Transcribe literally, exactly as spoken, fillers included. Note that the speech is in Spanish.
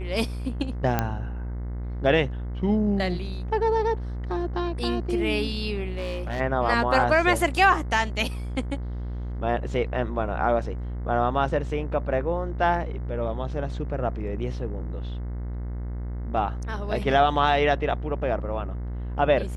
Da. Gané. Dalí. Increíble. Bueno, vamos nah, pero, a pero hacer... me acerqué bastante. Bueno, sí, eh, bueno, algo así. Bueno, vamos a hacer cinco preguntas, pero vamos a hacerlas súper rápido, de diez segundos. Va. Ah, bueno. Aquí la vamos a ir a tirar puro pegar, pero bueno. A ver.